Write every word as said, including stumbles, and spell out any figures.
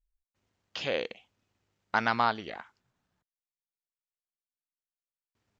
K. Animalia.